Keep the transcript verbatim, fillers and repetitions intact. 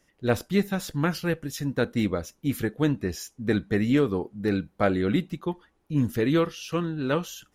Las piezas más representativas y frecuentes del período del Paleolítico inferior son los